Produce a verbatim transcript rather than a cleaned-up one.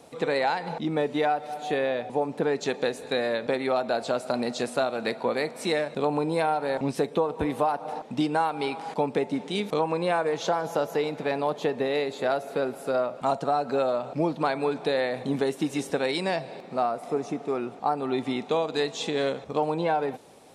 trei ani, imediat ce vom trece peste perioada aceasta necesară de corecție. România are un sector privat dinamic, competitiv. România are șansa să intre în O C D E și astfel să atragă mult mai multe investiții străine la sfârșitul anului viitor. Deci România are